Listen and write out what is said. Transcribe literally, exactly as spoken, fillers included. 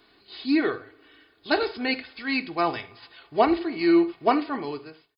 Here, let us make three dwellings, one for you, one for Moses,